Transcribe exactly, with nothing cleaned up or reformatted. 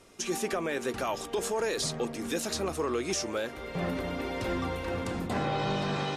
Σχεθήκαμε δεκαοκτώ φορές ότι δεν θα ξαναφορολογήσουμε.